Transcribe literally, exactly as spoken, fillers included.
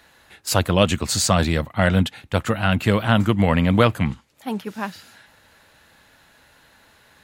Psychological Society of Ireland, Doctor Anne Keogh. Anne, good morning and welcome. Thank you, Pat.